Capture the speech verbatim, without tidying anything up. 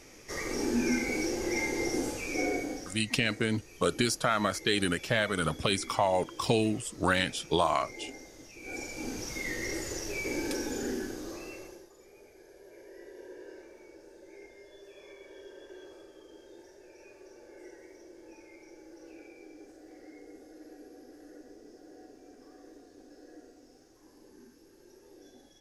V camping, but this time I stayed in a cabin at a place called Coles Ranch Lodge.